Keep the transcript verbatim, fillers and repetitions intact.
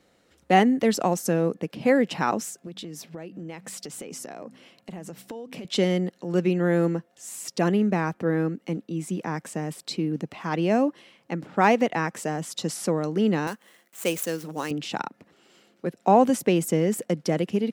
Then there's also the carriage house, which is right next to Say So. It has a full kitchen, living room, stunning bathroom, and easy access to the patio and private access to Sorellina, Say So's wine shop. With all the spaces, a dedicated